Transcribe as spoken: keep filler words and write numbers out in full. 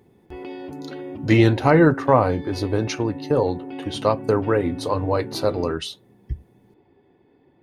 The entire tribe is eventually killed to stop their raids on white settlers.